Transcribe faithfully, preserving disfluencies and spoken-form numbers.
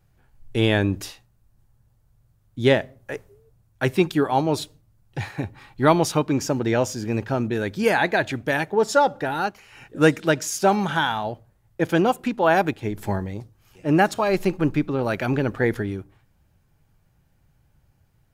And yeah, I, I think you're almost, you're almost hoping somebody else is going to come and be like, yeah, I got your back. What's up, God? Yes. Like, like somehow, if enough people advocate for me, and that's why I think when people are like, I'm going to pray for you,